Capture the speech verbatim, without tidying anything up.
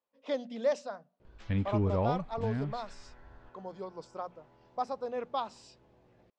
gentileza para tratar a los demás como Dios los trata. Vas a tener paz